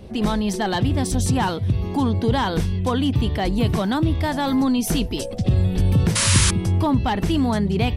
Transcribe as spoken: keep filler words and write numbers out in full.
Testimonis de la vida social, cultural, política i econòmica del municipi. Compartim-ho en directe